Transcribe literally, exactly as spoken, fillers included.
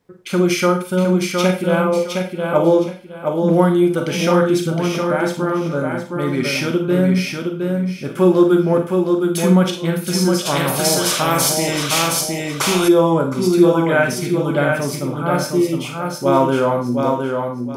Killer shark film. Shark check it out. Check it out. I will. I will warn you that the shark is more in the background than maybe it should have been. Should have been. They put a little bit more. Put a little bit too much emphasis on the whole hostage. Hostage. Julio and these two other guys. People who died from hostage while they're on. While they're on.